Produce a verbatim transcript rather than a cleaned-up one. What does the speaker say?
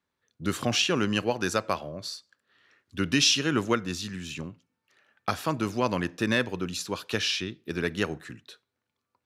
de franchir le miroir des apparences, de déchirer le voile des illusions, afin de voir dans les ténèbres de l'histoire cachée et de la guerre occulte.